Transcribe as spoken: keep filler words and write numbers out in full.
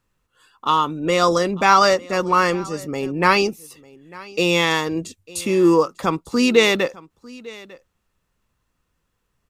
Um, mail-in ballot deadlines is May ninth, and to completed